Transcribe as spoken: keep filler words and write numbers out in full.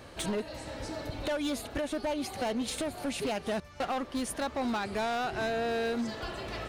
To jest, proszę Państwa, Mistrzostwo Świata. Orkiestra pomaga e,